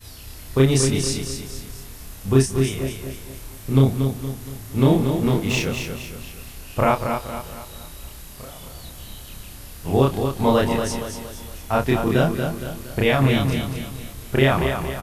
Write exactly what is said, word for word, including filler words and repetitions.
Понеслись. Быстрее. Ну, ну, ну, ну, ну, еще. Право. Вот, вот, молодец. А ты куда? Прямо иди. Прямо.